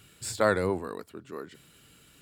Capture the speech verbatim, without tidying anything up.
start over with Georgia.